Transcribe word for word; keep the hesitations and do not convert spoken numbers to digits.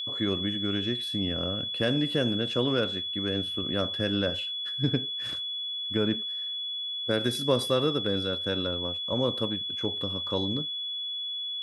akıyor bir göreceksin ya. Kendi kendine çalıverecek gibi enstrüman. Yani teller. Garip. Perdesiz baslarda da benzer teller var. Ama tabii çok daha kalını.